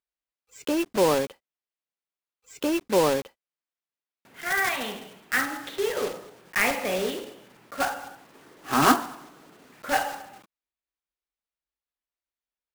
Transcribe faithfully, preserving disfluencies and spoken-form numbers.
skateboard, skateboard. Hi, I'm cute. I say cut. Huh? Cut.